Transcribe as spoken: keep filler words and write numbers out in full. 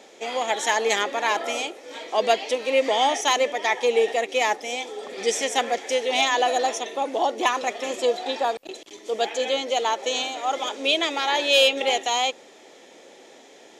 वो हर साल यहाँ पर आते हैं और बच्चों के लिए बहुत सारे पटाखे लेकर के आते हैं, जिससे सब बच्चे जो हैं अलग अलग सबका बहुत ध्यान रखते हैं, सेफ्टी का भी। तो बच्चे जो हैं जलाते हैं और मेन हमारा ये एम रहता है